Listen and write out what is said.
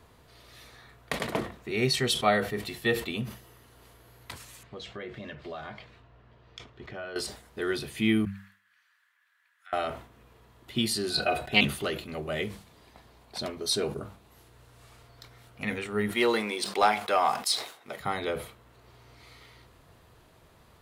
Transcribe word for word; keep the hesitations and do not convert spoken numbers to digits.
The Acer Aspire fifty fifty was spray painted black because there was a few uh, pieces of paint flaking away, some of the silver, and it was revealing these black dots that kind of